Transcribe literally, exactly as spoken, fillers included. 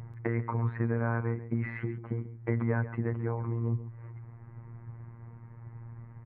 e considerare i siti e gli atti degli uomini